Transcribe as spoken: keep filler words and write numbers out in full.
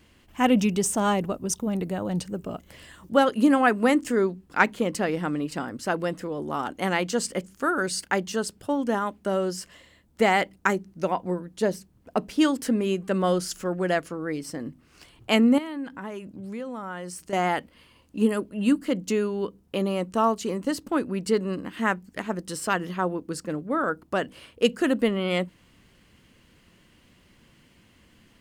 How did you decide what was going to go into the book? Well, you know, I went through, I can't tell you how many times. I went through a lot. And I just, at first, I just pulled out those that I thought were just appealed to me the most for whatever reason. And then I realized that, you know, you could do an anthology. And at this point, we didn't have, have it decided how it was going to work, but it could have been an anthology.